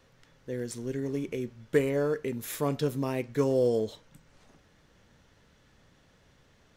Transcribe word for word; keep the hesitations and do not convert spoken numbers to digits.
There is literally a bear in front of my goal.